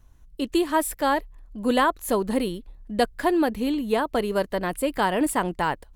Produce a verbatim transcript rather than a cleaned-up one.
इतिहासकार गुलाब चौधरी दख्खनमधील या परिवर्तनाचे कारण सांगतात.